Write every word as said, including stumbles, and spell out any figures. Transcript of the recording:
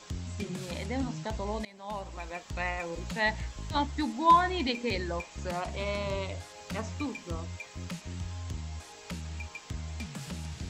Sì, ed è uno scatolone enorme per tre euro, cioè sono più buoni dei Kellogg's, è, è assurdo.